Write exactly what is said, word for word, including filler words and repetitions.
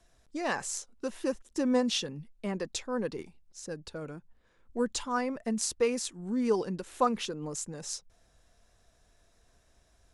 "Yes, the fifth dimension and eternity," said Tota, "where time and space reel into functionlessness."